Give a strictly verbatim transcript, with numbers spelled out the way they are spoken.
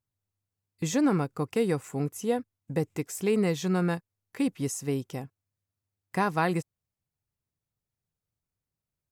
Žinoma, kokia jo funkcija, bet tiksliai nežinome, kaip jis veikia. Ką valgys